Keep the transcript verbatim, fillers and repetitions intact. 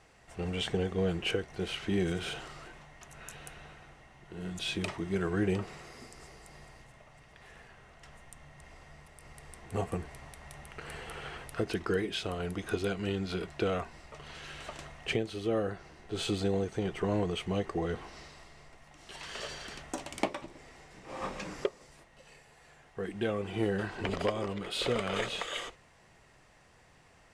I'm just going to go ahead and check this fuse and see if we get a reading. Nothing. That's a great sign, because that means that uh, chances are this is the only thing that's wrong with this microwave. Right down here in the bottom it says